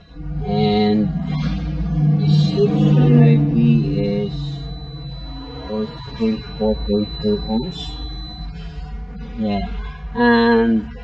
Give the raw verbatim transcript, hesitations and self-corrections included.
and the shipping I P is also four point two ohms. Yeah, and